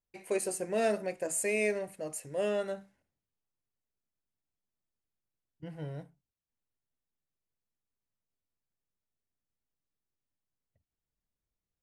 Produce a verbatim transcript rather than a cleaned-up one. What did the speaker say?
que foi sua semana? Como é que tá sendo? Final de semana? Uhum.